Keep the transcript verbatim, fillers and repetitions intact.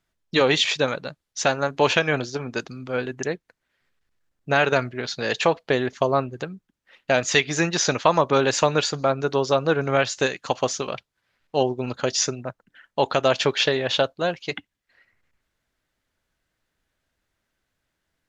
Yok, hiçbir şey demeden. Senden boşanıyorsunuz değil mi dedim böyle direkt. Nereden biliyorsun? Ya, çok belli falan dedim. Yani sekizinci sınıf ama böyle sanırsın bende de Ozanlar üniversite kafası var. Olgunluk açısından. O kadar çok şey yaşattılar ki.